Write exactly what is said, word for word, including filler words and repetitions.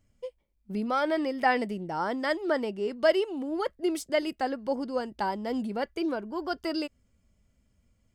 ವಿಮಾನ ನಿಲ್ದಾಣದಿಂದ ನನ್ ಮನೆಗೆ ಬರೀ ಮೂವತ್ತು ನಿಮಿಷ್ದಲ್ಲಿ ತಲುಪ್ಬಹುದು ಅಂತ ನಂಗಿವತ್ತಿನ್ವರ್ಗೂ ಗೊತ್ತಿರ್ಲಿಲ್ಲ.